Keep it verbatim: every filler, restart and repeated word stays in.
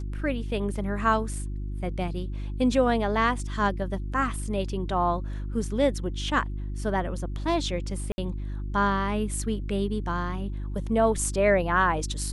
pretty things in her house," said Betty, enjoying a last hug of the fascinating doll whose lids would shut so that it was a pleasure to sing "Bye, sweet baby, bye," with no staring eyes to